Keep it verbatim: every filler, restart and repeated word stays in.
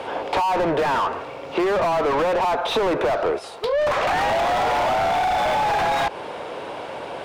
tie them down. Here are the Red Hot Chili Peppers.